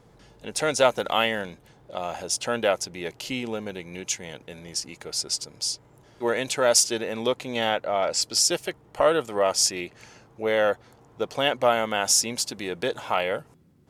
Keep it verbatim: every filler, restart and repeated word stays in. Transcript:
And it turns out that iron uh, has turned out to be a key limiting nutrient in these ecosystems. We're interested in looking at uh, a specific part of the Ross Sea where the plant biomass seems to be a bit higher,